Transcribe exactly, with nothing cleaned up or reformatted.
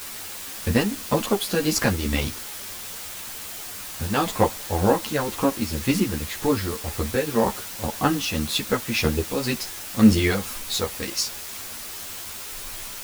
Then outcrop studies can be made. An outcrop or rocky outcrop is a visible exposure of a bedrock or ancient superficial deposit on the Earth's surface.